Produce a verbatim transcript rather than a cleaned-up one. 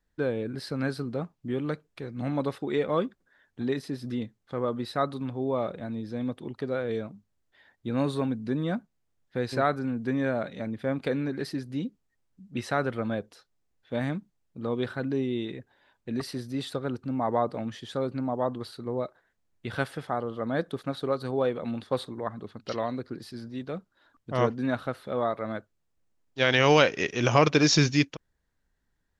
ده لسه نازل، ده بيقول لك ان هم ضافوا اي اي للاس اس دي، فبقى بيساعده ان هو يعني زي ما تقول كده ي- ينظم الدنيا، مم. فيساعد ان الدنيا يعني فاهم، كأن الاس اس دي بيساعد الرامات، فاهم؟ اللي هو بيخلي الاس اس دي يشتغل الاتنين مع بعض، او مش يشتغل الاتنين مع بعض بس اللي هو يخفف على الرامات، وفي نفس الوقت هو يبقى منفصل لوحده. فانت لو عندك الاس اس دي ده بتبقى اه، الدنيا اخف قوي على الرامات. يعني هو الهارد الاس اس دي